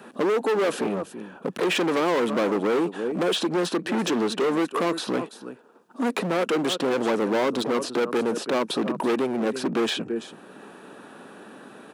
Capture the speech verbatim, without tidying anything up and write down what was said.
A local ruffian, a patient of ours, by the way, matched against a pugilist over at Croxley. I cannot understand why the law does not step in and stop so degrading an exhibition.